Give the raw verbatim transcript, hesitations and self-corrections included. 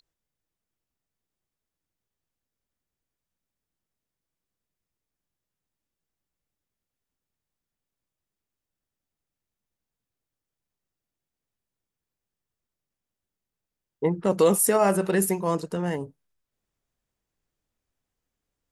Então, tô ansiosa por esse encontro também.